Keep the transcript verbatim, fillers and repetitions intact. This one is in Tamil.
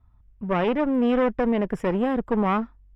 வைரம் நீரோட்டம் எனக்கு சரியா இருக்குமா?